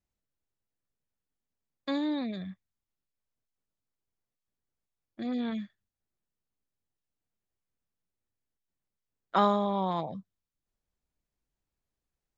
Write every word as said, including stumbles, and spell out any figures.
Ừm. Ừm. Ồ!